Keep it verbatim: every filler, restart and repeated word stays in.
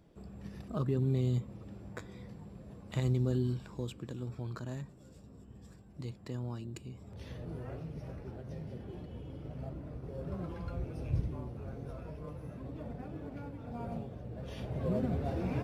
अभी हमने animal hospital में फ़ोन करा है, देखते हैं वो आएंगे।